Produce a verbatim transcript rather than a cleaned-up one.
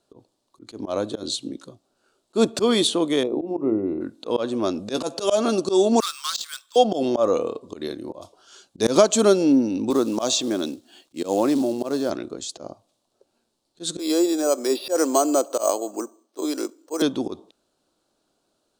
그렇게 말하지 않습니까? 그 더위 속에 우물을 떠가지만 내가 떠가는 그 우물은 마시면 또 목마르 거리니와 내가 주는 물은 마시면 영원히 목마르지 않을 것이다. 그래서 그 여인이 내가 메시아를 만났다 하고 물동이를 버려두고